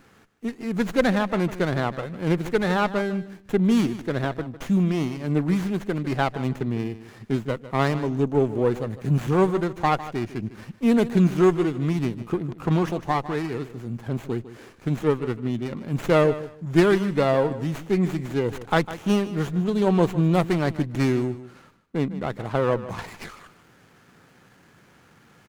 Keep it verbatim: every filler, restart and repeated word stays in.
If it's going to happen, it's going to happen. And if it's going to happen to me, it's going to happen to me. And the reason it's going to be happening to me is that I am a liberal voice on a conservative talk station in a conservative medium. Co- commercial talk radio is an intensely conservative medium. And so there you go. These things exist. I can't, there's really almost nothing I could do. I mean, I could hire a bike.